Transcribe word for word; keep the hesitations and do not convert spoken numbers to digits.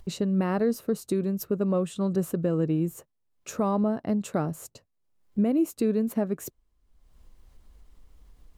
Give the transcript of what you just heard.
matters for students with emotional disabilities, trauma, and trust. Many students have experienced